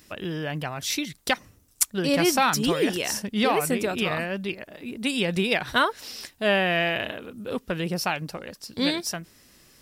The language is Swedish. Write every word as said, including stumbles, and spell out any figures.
i en gammal kyrka vid Kaserntorget. Ja, det, det, är det. det är det. Ja. Uh, uppe vid Kaserntorget. Mm. Sen